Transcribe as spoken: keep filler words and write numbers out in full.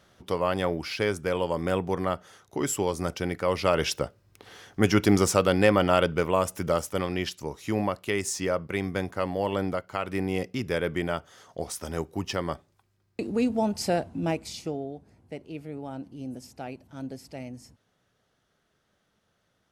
putovanja u šest delova Melbourna koji su označeni kao žarišta. Međutim, za sada nema naredbe vlasti da stanovništvo Huma, Caseyja, Brimbanka, Morlanda, Kardinije i Derebina ostane u kućama. We want to make sure that everyone in the state understands